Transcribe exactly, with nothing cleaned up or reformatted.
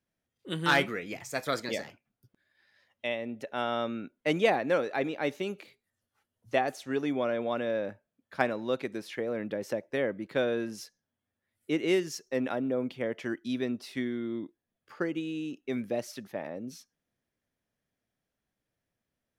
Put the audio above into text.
Mm-hmm. I agree. Yes, that's what I was going to yeah. say. And um, and yeah, no, I mean, I think that's really what I want to kind of look at this trailer and dissect there, because it is an unknown character even to pretty invested fans.